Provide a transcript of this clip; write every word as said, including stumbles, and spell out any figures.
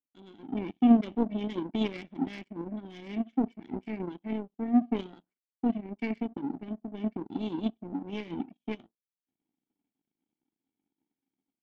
呃，女性的不平等地位很大程度上来源于父权制嘛，他就分析了父权制是怎么跟资本主义一起奴役了女性。